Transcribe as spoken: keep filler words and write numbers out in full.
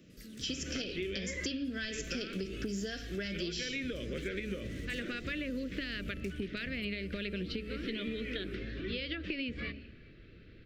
cheesecake and steamed rice cake with preserved radish. ¡Qué lindo! ¡Qué lindo! ¿A los papás les gusta participar, venir al cole con los chicos? Sí, nos gusta. ¿Y ellos qué dicen?